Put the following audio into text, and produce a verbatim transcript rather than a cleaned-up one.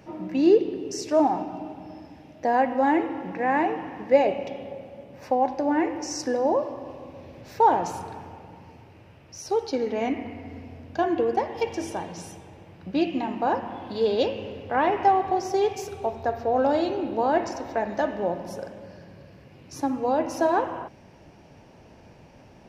weak, strong. Third one, dry, wet. Fourth one, slow, fast. So children, come to the exercise. Bit number A. Write the opposites of the following words from the box. Some words are